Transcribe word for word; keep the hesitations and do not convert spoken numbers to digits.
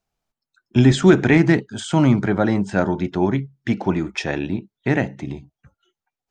Le sue prede sono in prevalenza roditori, piccoli uccelli e rettili.